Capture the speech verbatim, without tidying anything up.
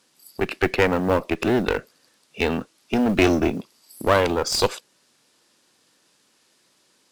which became a market leader in in-building wireless software.